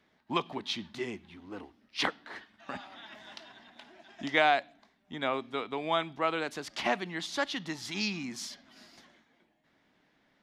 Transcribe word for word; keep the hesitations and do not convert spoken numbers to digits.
Look what you did, you little jerk. You got, you know, the, the one brother that says, Kevin, you're such a disease.